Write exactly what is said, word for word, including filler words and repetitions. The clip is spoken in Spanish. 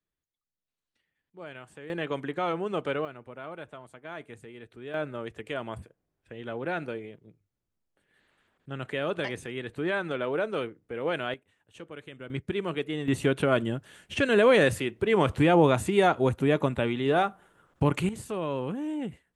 Bueno, se viene complicado el mundo, pero bueno, por ahora estamos acá, hay que seguir estudiando, ¿viste qué? Vamos a hacer? Seguir laburando y no nos queda otra que seguir estudiando, laburando, pero bueno, hay, yo por ejemplo, a mis primos que tienen dieciocho años, yo no le voy a decir, primo, estudia abogacía o estudia contabilidad, porque eso, eh,